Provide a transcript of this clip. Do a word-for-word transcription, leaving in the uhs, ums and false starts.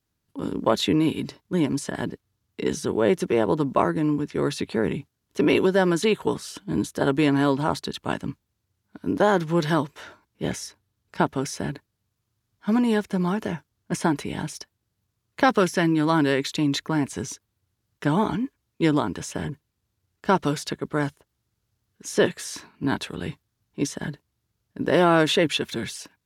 What you need, Liam said, is a way to be able to bargain with your security, to meet with them as equals instead of being held hostage by them. And that would help, yes, Kapos said. How many of them are there? Asanti asked. Kapos and Yolanda exchanged glances. Go on, Yolanda said. Kapos took a breath. Six, naturally, he said. They are shapeshifters,